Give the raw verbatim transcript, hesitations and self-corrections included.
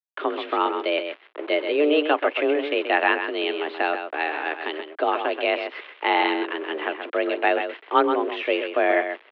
comes from the, the, the unique opportunity that Anthony and myself uh, kind of got, I guess, um, and, and helped to bring about on Monk Street, where